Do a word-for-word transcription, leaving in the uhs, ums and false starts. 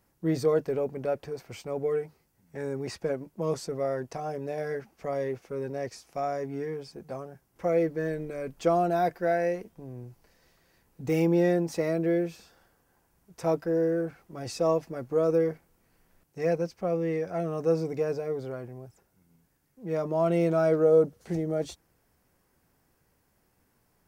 resort that opened up to us for snowboarding. And we spent most of our time there, probably for the next five years at Donner. Probably been uh, John Ackright and Damian Sanders, Tucker, myself, my brother. Yeah, that's probably, I don't know, those are the guys I was riding with. Yeah, Monty and I rode pretty much